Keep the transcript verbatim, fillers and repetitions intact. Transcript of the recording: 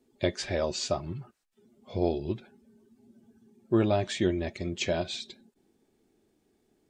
Exhale some. Hold. Relax your neck and chest.